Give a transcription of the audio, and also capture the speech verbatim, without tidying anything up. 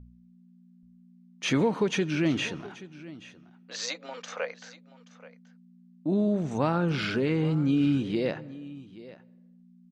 Чего хочет женщина? Зигмунд Фрейд. Уважение.